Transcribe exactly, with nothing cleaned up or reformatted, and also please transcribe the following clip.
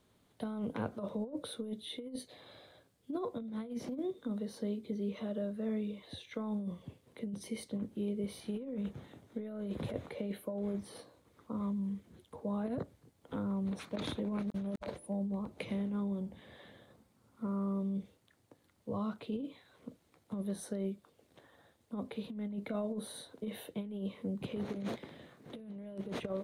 done at the Hawks, which is not amazing, obviously, because he had a very strong, consistent year this year. He really kept key forwards um, quiet, um, especially when they perform like Curnow and um, Larkey. Obviously, not kicking many goals, if any, and keeping doing a really good job